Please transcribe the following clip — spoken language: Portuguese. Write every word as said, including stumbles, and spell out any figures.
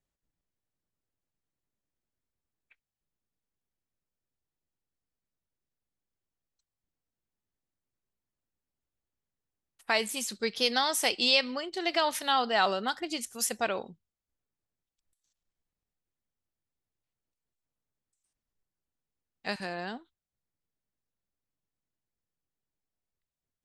Faz isso, porque, nossa, e é muito legal o final dela. Não acredito que você parou. Aham.